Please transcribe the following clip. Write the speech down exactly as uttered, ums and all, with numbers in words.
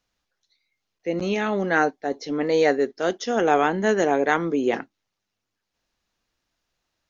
Tenia una alta xemeneia de totxo a la banda de la Gran Via.